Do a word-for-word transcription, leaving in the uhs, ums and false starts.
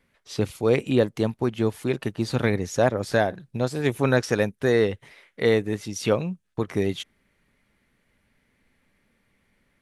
se fue y al tiempo yo fui el que quiso regresar. O sea, no sé si fue una excelente eh, decisión, porque de hecho